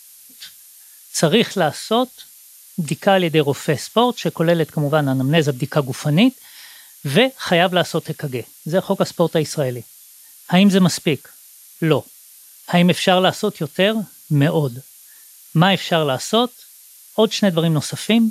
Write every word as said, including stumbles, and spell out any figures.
צריך לעשות בדיקה על ידי רופא ספורט, שכוללת כמובן אנמנזה, בדיקה גופנית, וחייב לעשות אק"ג. זה חוק הספורט הישראלי. האם זה מספיק? לא. האם אפשר לעשות יותר? מאוד. מה אפשר לעשות? עוד שני דברים נוספים.